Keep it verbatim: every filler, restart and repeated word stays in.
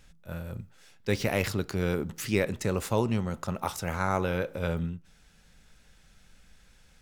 Um, dat je eigenlijk uh, via een telefoonnummer kan achterhalen... Um,